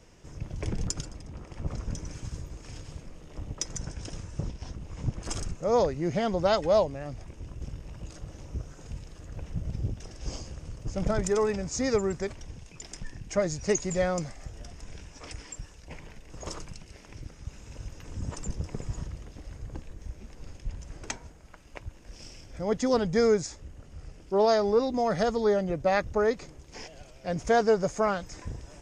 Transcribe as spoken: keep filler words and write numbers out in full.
Oh, you handled that well, man. Sometimes you don't even see the root that tries to take you down. And what you want to do is rely a little more heavily on your back brake and feather the front.